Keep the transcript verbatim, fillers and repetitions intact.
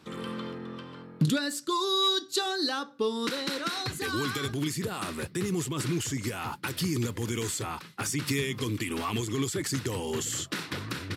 Yo escucho La Poderosa. De vuelta de publicidad. Tenemos más música aquí en La Poderosa. Así que continuamos con los éxitos.